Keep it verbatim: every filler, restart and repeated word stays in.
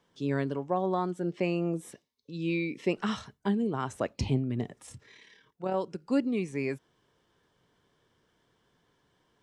your own little roll-ons and things, you think, oh, it only lasts like ten minutes. Well, the good news is